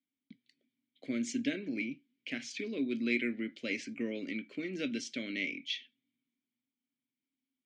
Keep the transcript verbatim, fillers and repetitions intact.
Coincidentally, Castillo would later replace Grohl in Queens of the Stone Age.